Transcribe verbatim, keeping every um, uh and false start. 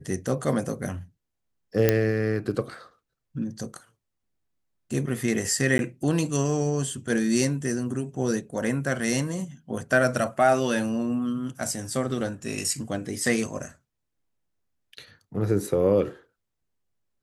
¿Te toca o me toca? Eh, te toca. Me toca. ¿Qué prefieres? ¿Ser el único superviviente de un grupo de cuarenta rehenes o estar atrapado en un ascensor durante cincuenta y seis horas? Un ascensor.